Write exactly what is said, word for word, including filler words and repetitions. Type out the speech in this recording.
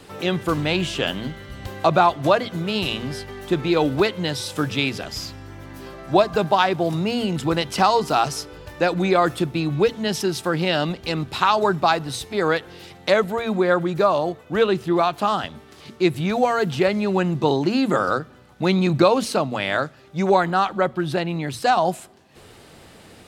information about what it means to be a witness for Jesus. What the Bible means when it tells us that we are to be witnesses for Him, empowered by the Spirit everywhere we go, really throughout time. If you are a genuine believer, when you go somewhere, you are not representing yourself,